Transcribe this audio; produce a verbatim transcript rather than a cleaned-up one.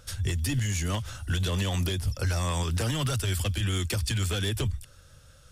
et début juin. Le dernier en date, la, dernier en date avait frappé le quartier de Valette.